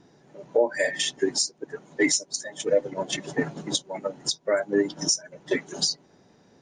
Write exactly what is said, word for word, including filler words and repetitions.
Bohash to exhibit a substantial avalanche effect is one of its primary design objectives.